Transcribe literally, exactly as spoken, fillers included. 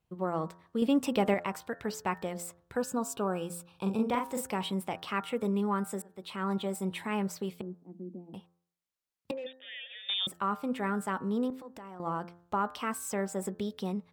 world, weaving together expert perspectives, personal stories, and in-depth discussions that capture the nuances of the challenges and triumphs we face every day. Often drowns out meaningful dialogue, Bobcast serves as a beacon,